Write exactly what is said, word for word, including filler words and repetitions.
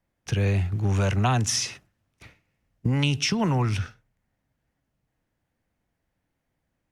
dintre guvernanți, niciunul